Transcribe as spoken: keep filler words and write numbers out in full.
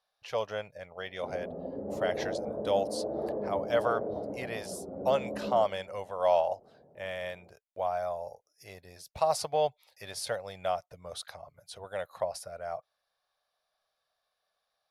children and radial head fractures in adults. However, it is uncommon overall, and while it is possible, it is certainly not the most common. So we're going to cross that out.